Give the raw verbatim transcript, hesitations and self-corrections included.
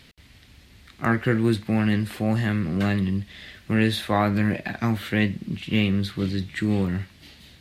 Arkard was born in Fulham, London, where his father, Alfred James, was a jeweller.